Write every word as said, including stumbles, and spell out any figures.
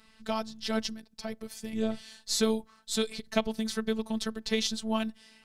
God's judgment type of thing. Yeah. So, so a couple things for biblical interpretations. One,